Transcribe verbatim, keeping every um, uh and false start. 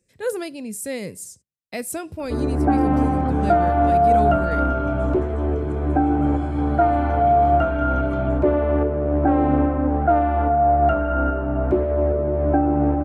It doesn't make any sense. At some point, you need to be completely delivered. Like, get over it.